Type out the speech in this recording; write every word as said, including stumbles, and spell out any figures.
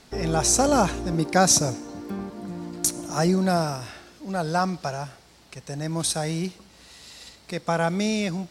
En la sala de mi casa hay una, una lámpara que tenemos ahí que para mí es un